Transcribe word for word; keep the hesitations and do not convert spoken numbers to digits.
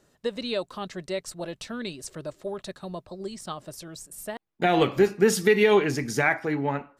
The video contradicts what attorneys for the four Tacoma police officers said. Now, look, this, this video is exactly what